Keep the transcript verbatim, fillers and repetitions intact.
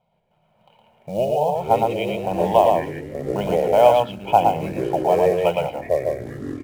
War, hunting, and love bring a thousand pains for one pleasure.